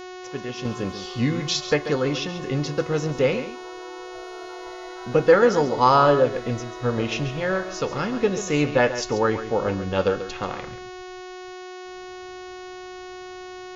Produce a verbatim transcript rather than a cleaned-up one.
expeditions and huge speculations into the present day. But there is a lot of information here, so I'm going to save that story for another time.